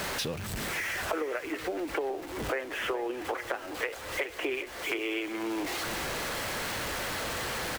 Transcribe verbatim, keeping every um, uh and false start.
Allora, il punto penso importante è che ehm,